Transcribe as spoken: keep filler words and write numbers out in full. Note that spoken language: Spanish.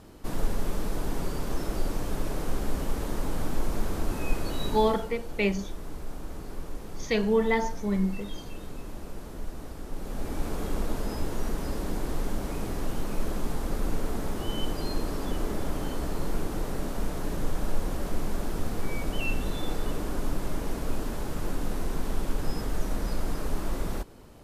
Corte peso, según las fuentes.